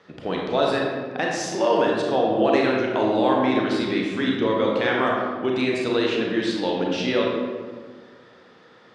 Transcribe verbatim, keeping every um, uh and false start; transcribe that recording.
In Point Pleasant, at Slomin's, call one eight hundred alarm me to receive a free doorbell camera with the installation of your Slomin Shield.